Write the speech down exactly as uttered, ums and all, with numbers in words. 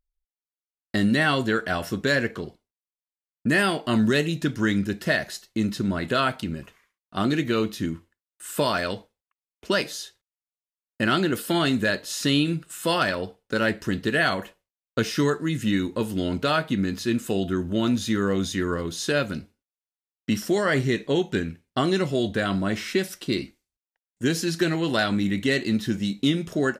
And now they're alphabetical. Now I'm ready to bring the text into my document. I'm going to go to File, Place. And I'm going to find that same file that I printed out, a short review of long documents in folder one zero zero seven. Before I hit Open, I'm going to hold down my Shift key. This is going to allow me to get into the Import